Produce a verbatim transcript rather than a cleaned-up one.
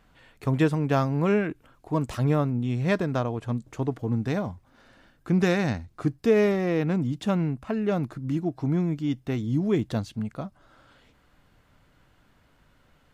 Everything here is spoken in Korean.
경제 성장을 그건 당연히 해야 된다라고 전, 저도 보는데요. 근데 그때는 이천팔 년 그 미국 금융위기 때 이후에 있지 않습니까?